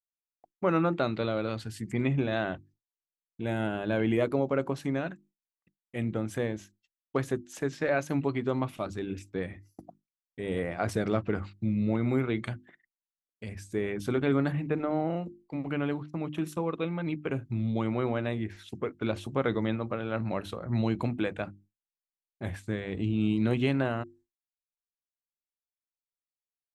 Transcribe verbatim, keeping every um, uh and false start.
Bueno, no tanto, la verdad. O sea, si tienes la, la, la habilidad como para cocinar, entonces, pues se, se, se hace un poquito más fácil este, eh, hacerla, pero es muy, muy rica. Este, solo que a alguna gente no, como que no le gusta mucho el sabor del maní, pero es muy, muy buena y es súper, te la súper recomiendo para el almuerzo. Es muy completa. Este, y no llena.